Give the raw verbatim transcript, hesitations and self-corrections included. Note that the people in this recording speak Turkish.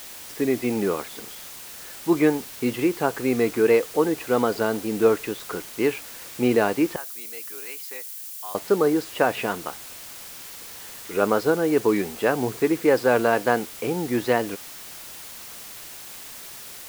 dinliyorsunuz. Bugün Hicri takvime göre on üç Ramazan bin dört yüz kırk bir, miladi takvime göre ise altı Mayıs Çarşamba. Ramazan ayı boyunca muhtelif yazarlardan en güzel